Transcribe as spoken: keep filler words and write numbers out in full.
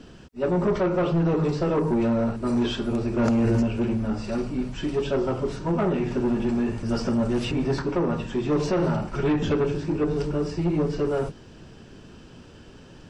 Ja mam kontrakt ważny do końca roku. Ja mam jeszcze do rozegrania jeden mecz w eliminacjach i przyjdzie czas na podsumowania i wtedy będziemy zastanawiać się i dyskutować. Przyjdzie ocena gry przede wszystkim reprezentacji i ocena